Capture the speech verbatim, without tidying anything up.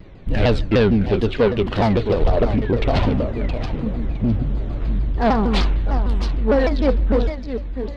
has been the disruptive Congress that a lot of people are talking about. We're talking about. Mm-hmm. Oh, what is your